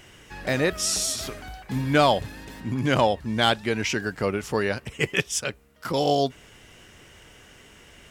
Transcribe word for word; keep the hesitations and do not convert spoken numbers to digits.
And it's, no, no, not going to sugarcoat it for you. It's a cold,